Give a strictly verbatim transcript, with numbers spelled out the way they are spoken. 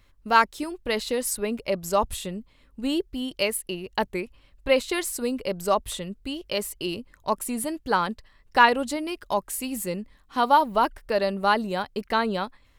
vacuum pressure swing ਐਬਜ਼ੌਰਪਸ਼ਨ we P S A ਅਤੇ pressure swing ਐਬਜ਼ੌਰਪਸ਼ਨ P S A oxygen plant cryogenic oxygen ਹਵਾ ਵੱਖ ਕਰਨ ਵਾਲੀਆਂ ਇਕਾਈਆਂ